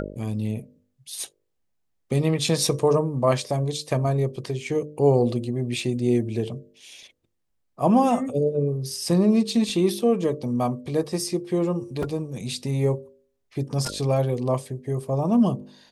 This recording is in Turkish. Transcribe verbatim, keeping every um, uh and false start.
Yani s- benim için sporun başlangıç temel yapı taşı o oldu gibi bir şey diyebilirim. Hı Ama hı. e, senin için şeyi soracaktım ben. Pilates yapıyorum dedin işte yok fitnessçılar laf yapıyor falan ama